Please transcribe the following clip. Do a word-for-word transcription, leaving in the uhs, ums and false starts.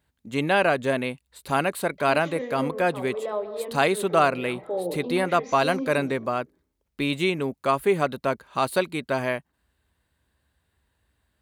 ਜਿਨ੍ਹਾਂ ਰਾਜਾਂ ਨੇ ਸਥਾਨਕ ਸਰਕਾਰਾਂ ਦੇ ਕੰਮਕਾਜ ਵਿੱਚ ਸਥਾਈ ਸੁਧਾਰ ਲਈ ਸਥਿਤੀਆਂ ਦਾ ਪਾਲਣ ਕਰਨ ਦੇ ਬਾਅਦ ਪੀਜੀ ਨੂੰ ਕਾਫ਼ੀ ਹੱਦ ਤੱਕ ਹਾਸਲ ਕੀਤਾ ਹੈ।